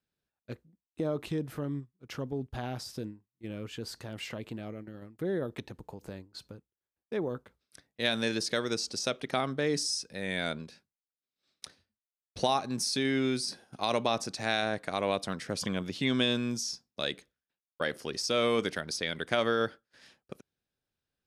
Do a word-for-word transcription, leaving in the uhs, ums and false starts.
a you know kid from a troubled past, and you know just kind of striking out on her own. Very archetypical things, but they work. Yeah, and they discover this Decepticon base, and plot ensues. Autobots attack. Autobots aren't trusting of the humans, like rightfully so. They're trying to stay undercover.